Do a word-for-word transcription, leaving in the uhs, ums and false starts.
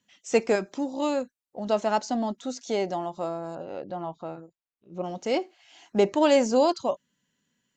C'est que pour eux, on doit faire absolument tout ce qui est dans leur, heu, dans leur, heu, volonté, mais pour les autres,